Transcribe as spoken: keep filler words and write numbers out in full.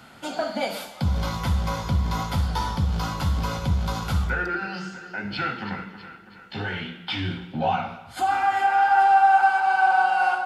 Think of this. Ladies and gentlemen, three, two, one, fire!